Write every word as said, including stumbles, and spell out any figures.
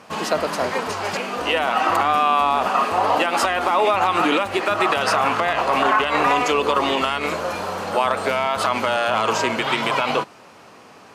bisa terjangkau? Ya, uh, yang saya tahu alhamdulillah kita tidak sampai kemudian muncul kerumunan warga sampai harus impit-impitan untuk